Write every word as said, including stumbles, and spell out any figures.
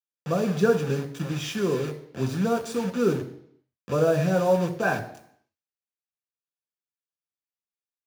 My judgment, to be sure, was not so good, but I had all the fact.